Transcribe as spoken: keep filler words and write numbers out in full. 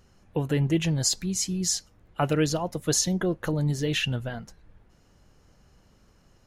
of the indigenous species are the result of a single colonization event.